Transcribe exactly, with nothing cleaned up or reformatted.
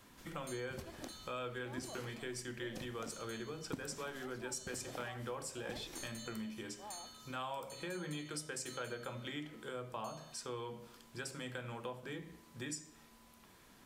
from where uh, where this Prometheus utility was available. So that's why we were just specifying dot slash and Prometheus. Now here we need to specify the complete uh, path. So just make a note of the, this.